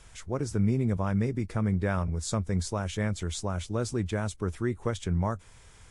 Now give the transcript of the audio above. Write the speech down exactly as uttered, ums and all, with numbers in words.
What is the meaning of I may be coming down with something slash answer slash Leslie Jasper three question mark?